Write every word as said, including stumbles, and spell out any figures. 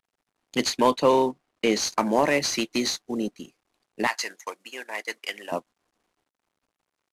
Its motto is Amore Sitis Uniti, Latin for Be United in Love.